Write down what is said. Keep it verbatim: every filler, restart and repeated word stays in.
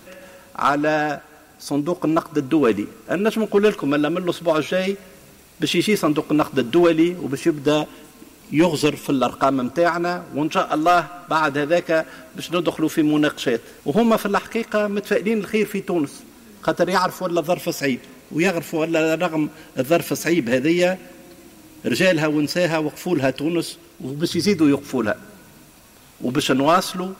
على صندوق النقد الدولي. أنا نجم نقول لكم أن من الأسبوع الجاي باش يجي صندوق النقد الدولي وباش يبدأ يغزر في الأرقام متاعنا، وإن شاء الله بعد هذاك باش ندخلوا في مناقشات. وهم في الحقيقة متفائلين الخير في تونس، خاطر يعرفوا ولا الظرف صعيب، ويعرفوا ولا رغم الظرف صعيب هذية رجالها ونساها وقفوا لها تونس وباش يزيدوا يوقفوا لها، وباش نواصلوا